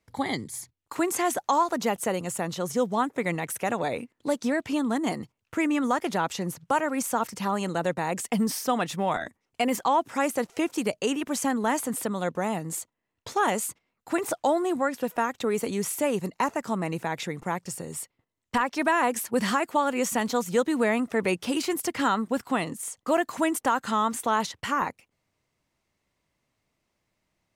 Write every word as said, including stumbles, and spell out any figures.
Quince. Quince has all the jet-setting essentials you'll want for your next getaway, like European linen, premium luggage options, buttery soft Italian leather bags, and so much more. And is all priced at fifty to eighty percent less than similar brands. Plus, Quince only works with factories that use safe and ethical manufacturing practices. Pack your bags with high-quality essentials you'll be wearing for vacations to come with Quince. Go to quince.com slash pack